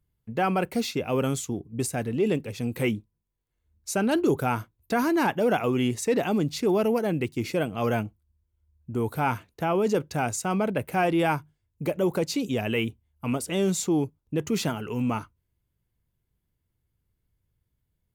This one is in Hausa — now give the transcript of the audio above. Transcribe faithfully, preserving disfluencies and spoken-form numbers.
damar kashe aurensu bisa dalilin ƙashin kai. Sannan doka ta hana ɗaura aure sai da amincewar waɗanda ke shirin auren. Doka ta wajabta samar da kariya ga ɗaukacin iyalai a matsayinsu na tushen al'umma.